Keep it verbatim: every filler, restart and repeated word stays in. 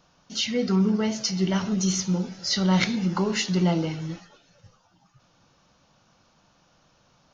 Située dans l'ouest de l'arrondissement, sur la rive gauche de la Leine.